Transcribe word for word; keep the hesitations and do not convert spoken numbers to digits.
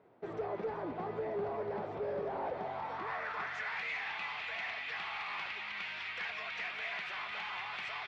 Skuggan av villornas murar.